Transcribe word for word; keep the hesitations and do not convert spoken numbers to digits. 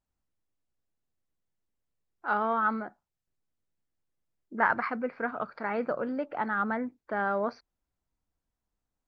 اه عم لا، بحب الفراخ اكتر. عايزه اقولك انا عملت آه، وصفه